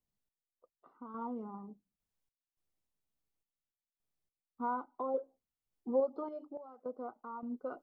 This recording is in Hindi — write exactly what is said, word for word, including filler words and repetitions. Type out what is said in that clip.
हाँ यार। हाँ, और वो तो एक वो आता था आम का,